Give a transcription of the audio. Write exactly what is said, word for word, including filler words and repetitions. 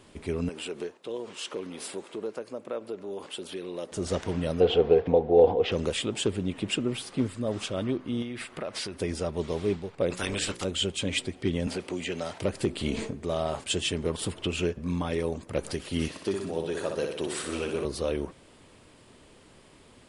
kierunek, żeby to szkolnictwo, które tak naprawdę było przez wiele lat zapomniane, żeby mogło osiągać lepsze wyniki przede wszystkim w nauczaniu i w pracy tej zawodowej, bo pamiętajmy, że także część tych pieniędzy pójdzie na praktyki dla przedsiębiorców, którzy mają praktyki tych młodych adeptów różnego rodzaju.